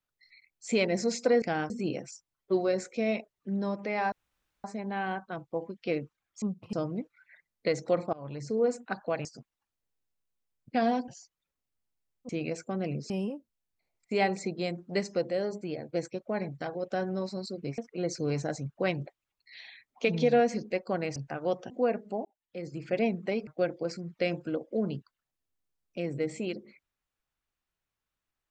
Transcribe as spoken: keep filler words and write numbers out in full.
Si en esos tres días tú ves que no te hace nada tampoco y que sin insomnio, entonces por favor le subes a cuarenta. Cada vez sigues con el insomnio. Ok. Si al siguiente, después de dos días, ves que cuarenta gotas no son suficientes, le subes a cincuenta. ¿Qué quiero Mm, decirte con esta gota? El cuerpo es diferente y el cuerpo es un templo único. Es decir,